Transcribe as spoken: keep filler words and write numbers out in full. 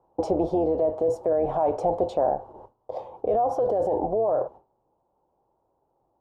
to be heated at this very high temperature. It also doesn't warp.